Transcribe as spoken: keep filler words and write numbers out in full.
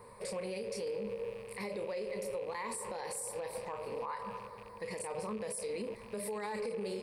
twenty eighteen, I had to wait until the last bus left the parking lot because I was on bus duty before I could meet